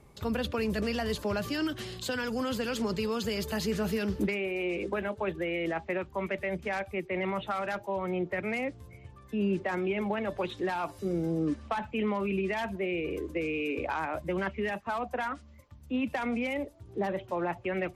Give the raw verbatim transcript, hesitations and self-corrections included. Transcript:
Compras por internet y la despoblación son algunos de los motivos de esta situación. De, bueno, pues de la feroz competencia que tenemos ahora con internet y también, bueno, pues la mmm, fácil movilidad de, de, a, de una ciudad a otra y también la despoblación de